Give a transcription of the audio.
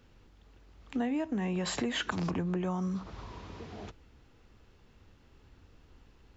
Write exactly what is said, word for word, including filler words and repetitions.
наверное я слишком влюблен